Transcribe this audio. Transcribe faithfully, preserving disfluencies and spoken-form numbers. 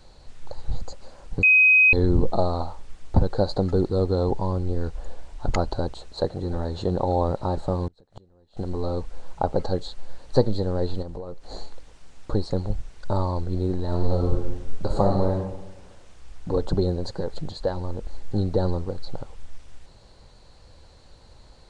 To uh, put a custom boot logo on your iPod Touch second generation or iPhone second generation and below, iPod Touch second generation and below. Pretty simple. Um, you need to download the firmware, which will be in the description. Just download it. You need to download Red Snow.